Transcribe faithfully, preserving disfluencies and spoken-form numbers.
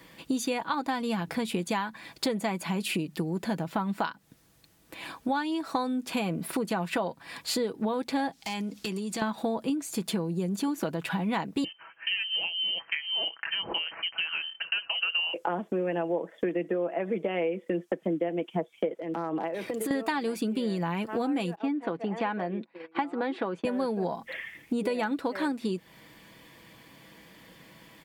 一些澳大利亚科学家正在采取独特的方法。Wai Hong Tam 副教授是 Walter and Eliza Hall Institute 研究所的传染病。自大流行病以来，我每天走进家门，孩子们首先问我：“你的羊驼抗体